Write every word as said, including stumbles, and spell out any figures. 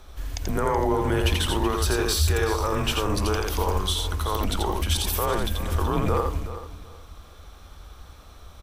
The Noah world matrix will rotate, scale and translate for us according to what we've just defined. And if I run that,